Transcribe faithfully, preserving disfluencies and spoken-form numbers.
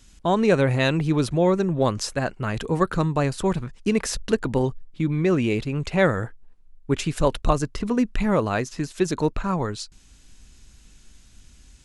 On the other hand, he was more than once that night overcome by a sort of inexplicable, humiliating terror, which he felt positively paralyzed his physical powers.